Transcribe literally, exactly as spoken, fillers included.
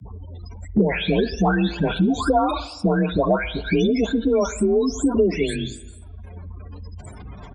Er stellt seinen Versuch dar, seine verrückte Situation zu regeln.